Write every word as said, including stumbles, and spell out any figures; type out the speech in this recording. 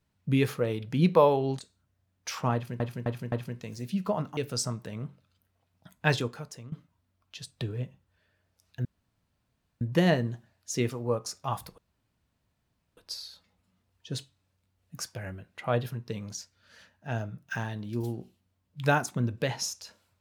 be afraid, be bold, try different, different, different, different things. If you've got an idea for something as you're cutting, just do it and then see if it works afterwards. Just experiment, try different things, um, and you'll. That's when the best